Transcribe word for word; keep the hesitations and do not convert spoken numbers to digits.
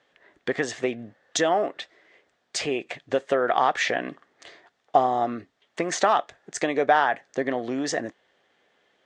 Because if they don't take the third option, um, things stop. It's going to go bad. They're going to lose, and